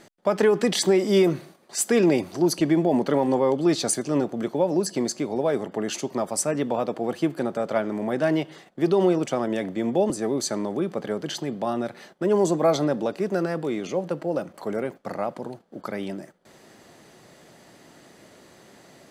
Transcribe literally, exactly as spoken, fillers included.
Патріотичний і стильний. Луцький бімбом отримав нове обличчя. Світлини опублікував луцький міський голова Ігор Поліщук. На фасаді багатоповерхівки на Театральному майдані, відомий лучанам як бімбом, з'явився новий патріотичний банер. На ньому зображене блакитне небо і жовте поле – кольори прапору України.